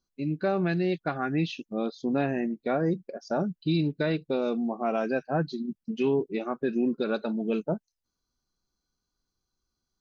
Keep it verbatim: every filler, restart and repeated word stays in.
इनका मैंने एक कहानी शु- अ, सुना है इनका एक ऐसा कि इनका एक अ, महाराजा था जिन जो यहाँ पे रूल कर रहा था मुगल का।